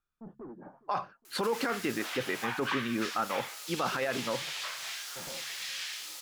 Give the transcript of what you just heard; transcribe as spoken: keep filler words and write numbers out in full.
あ、ソロキャンティってやつですね、俗に言う、あの、今流行りの。